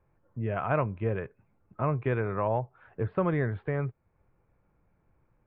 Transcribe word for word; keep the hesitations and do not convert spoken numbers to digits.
Yeah, I don't get it. I don't get it at all. If somebody understands